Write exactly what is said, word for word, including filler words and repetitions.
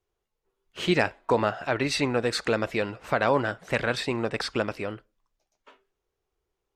Gira, coma, abrir signo de exclamación, Faraona, cerrar signo de exclamación.